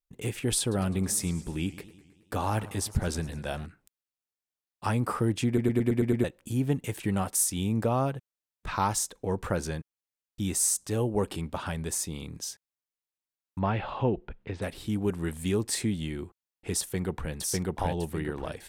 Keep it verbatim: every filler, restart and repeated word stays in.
If your surroundings seem bleak, God is present in them. I encourage you to that even if you're not seeing God, past or present, He is still working behind the scenes. My hope is that He would reveal to you His fingerprints, fingerprints all over fingerprint. your life.